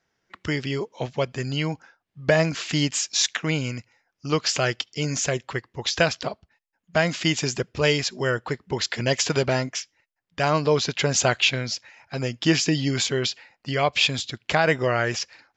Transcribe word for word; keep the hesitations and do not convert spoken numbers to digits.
preview of what the new Bank Feeds screen looks like inside QuickBooks Desktop. Bank Feeds is the place where QuickBooks connects to the banks, downloads the transactions, and then gives the users the options to categorize